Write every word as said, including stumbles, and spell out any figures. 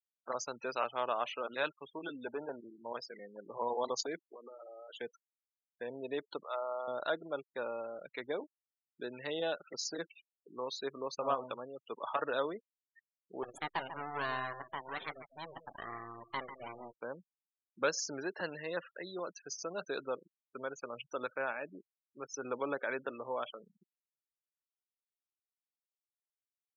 مثلا تسعة شهر عشرة اللي هي الفصول اللي بين المواسم، يعني اللي هو ولا صيف ولا شتاء. فاهمني ليه بتبقى أجمل ك... كجو؟ لأن هي في الصيف اللي هو الصيف اللي هو سبعة اه وثمانية بتبقى حر قوي والشتا اللي هو مثلا واحد واثنين بتبقى تلج يعني. فاهم؟ بس ميزتها إن هي في أي وقت في السنة تقدر تمارس الأنشطة اللي فيها عادي. بس اللي بقولك عليه ده اللي هو عشان